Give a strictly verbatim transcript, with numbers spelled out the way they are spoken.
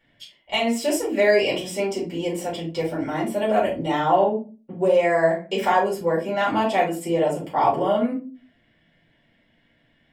And it's just very interesting to be in such a different mindset about it now, where if I was working that much, I would see it as a problem.